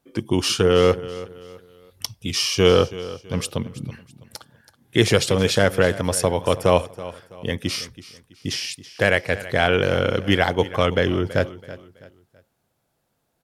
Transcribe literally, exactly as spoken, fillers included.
tipikus uh, kis, uh, nem is tudom, késő este van, és elfelejtem a szavakat, a, ilyen kis, kis tereket kell uh, virágokkal beültetni.